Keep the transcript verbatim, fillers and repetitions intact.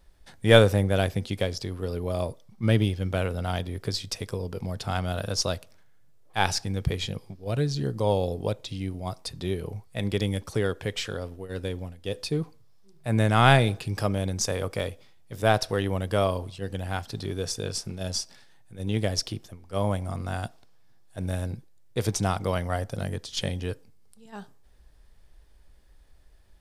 The other thing that I think you guys do really well, maybe even better than I do, because you take a little bit more time at it, it's like asking the patient, what is your goal? What do you want to do? And getting a clearer picture of where they want to get to. And then I can come in and say, okay, if that's where you want to go, you're going to have to do this, this, and this. And then you guys keep them going on that. And then if it's not going right, then I get to change it. Yeah.